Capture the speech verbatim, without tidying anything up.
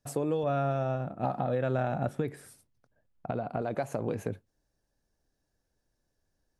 solo a, a- a ver a, la, a su ex, a la, a la casa puede ser.